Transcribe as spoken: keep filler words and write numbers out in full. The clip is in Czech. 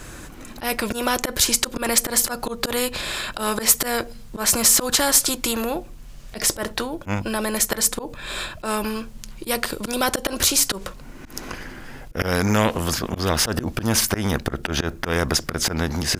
A jak vnímáte přístup Ministerstva kultury? Vy jste vlastně součástí týmu expertů hmm. na ministerstvu. Jak vnímáte ten přístup? No v, v zásadě úplně stejně, protože to je bezprecedentní